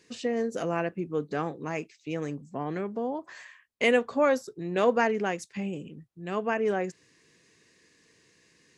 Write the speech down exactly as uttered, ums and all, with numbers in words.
emotions. A lot of people don't like feeling vulnerable. And of course, nobody likes pain. Nobody likes